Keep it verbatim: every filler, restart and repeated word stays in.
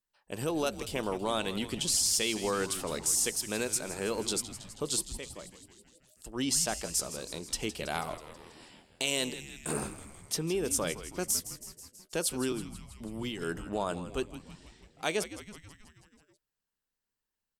And he'll let the camera run, and you can just say words for like six minutes, and he'll just he'll just pick like three seconds of it and take it out. And to me, that's like that's that's really weird. One, but I guess